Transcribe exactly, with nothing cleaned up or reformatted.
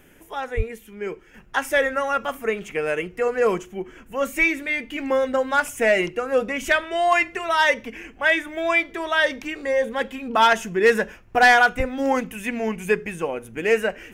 Fazem isso, meu. A série não é pra frente, galera. Então, meu, tipo, vocês meio que mandam na série. Então, meu, deixa muito like, mas muito like mesmo aqui embaixo, beleza? Pra ela ter muitos e muitos episódios, beleza?